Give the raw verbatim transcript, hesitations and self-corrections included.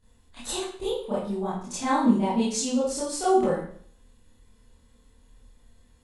I can't think what you want to tell me that makes you look so sober.